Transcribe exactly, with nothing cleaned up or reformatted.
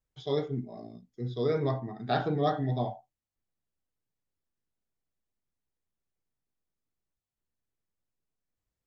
في السعودية، في الم- في السعودية الملاكمة. أنت عارف الملاكمة طبعا.